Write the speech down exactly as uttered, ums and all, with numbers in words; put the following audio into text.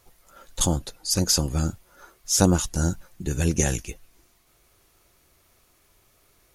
trente, cinq cent vingt Saint-Martin-de-Valgalgues